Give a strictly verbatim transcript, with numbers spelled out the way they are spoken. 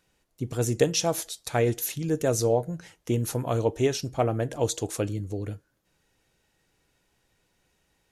Die Präsidentschaft teilt viele der Sorgen, denen vom Europäischen Parlament Ausdruck verliehen wurde.